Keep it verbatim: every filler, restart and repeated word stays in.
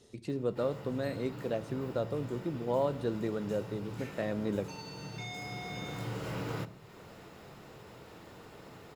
एक चीज़ बताओ, तो मैं एक रेसिपी बताता हूँ जो कि बहुत जल्दी बन जाती है, जिसमें टाइम नहीं लगता।